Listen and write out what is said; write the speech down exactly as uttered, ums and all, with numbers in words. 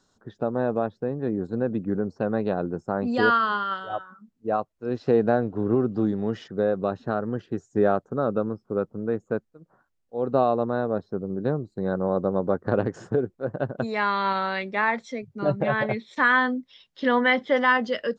Kışlamaya başlayınca yüzüne bir gülümseme geldi. Sanki yap, Ya. yaptığı şeyden gurur duymuş ve başarmış hissiyatını adamın suratında hissettim. Orada ağlamaya başladım biliyor musun? Yani o adama bakarak sırf. Ya gerçekten yani sen kilometrelerce